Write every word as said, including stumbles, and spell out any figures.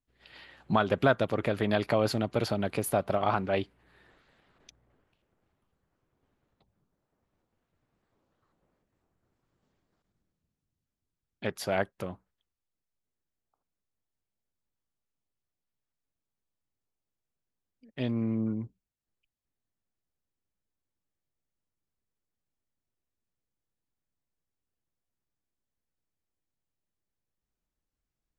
Mal de plata, porque al fin y al cabo es una persona que está trabajando ahí. Exacto. En,